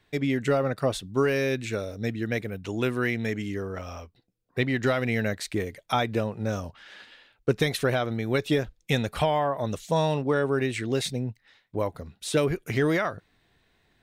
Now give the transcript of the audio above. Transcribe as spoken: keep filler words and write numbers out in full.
Maybe you're driving across a bridge. Uh, maybe you're making a delivery. Maybe you're, uh, maybe you're driving to your next gig. I don't know. But thanks for having me with you in the car, on the phone, wherever it is you're listening. Welcome. So here we are.